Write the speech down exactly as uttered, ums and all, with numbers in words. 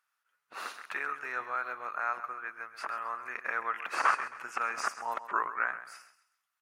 Still, the available algorithms are only able to synthesize small programs.